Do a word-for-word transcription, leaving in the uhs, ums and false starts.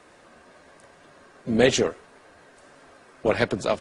measure what happens after